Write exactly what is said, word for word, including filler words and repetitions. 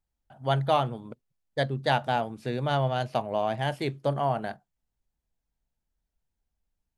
วันก่อนผมจตุจักรอะผมซื้อมาประมาณสองร้อยห้าสิบต้นอ่อนอ่ะ